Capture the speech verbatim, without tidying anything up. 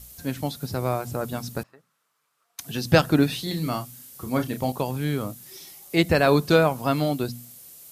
mais je pense que ça va, ça va bien se passer. J'espère que le film, que moi je n'ai pas encore vu, est à la hauteur vraiment de